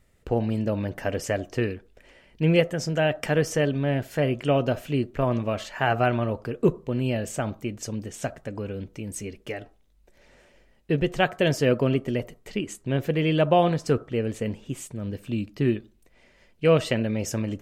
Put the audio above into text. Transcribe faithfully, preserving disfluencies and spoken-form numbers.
Påminde om en karuselltur. Ni vet en sån där karusell med färgglada flygplan vars hävarmar åker upp och ner samtidigt som det sakta går runt i en cirkel. Ur betraktarens ögon lite lätt trist, men för det lilla barnets upplevelse en hisnande flygtur. Jag kände mig som en liten